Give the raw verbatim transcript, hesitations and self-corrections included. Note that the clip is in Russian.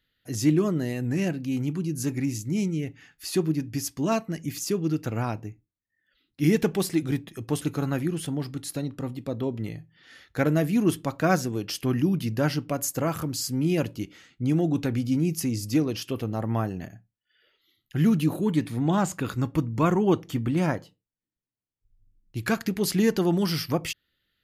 зеленой энергии, не будет загрязнения, все будет бесплатно и все будут рады. И это после, говорит, после коронавируса, может быть, станет правдеподобнее. Коронавирус показывает, что люди даже под страхом смерти не могут объединиться и сделать что-то нормальное. Люди ходят в масках на подбородке, блядь. И как ты после этого можешь вообще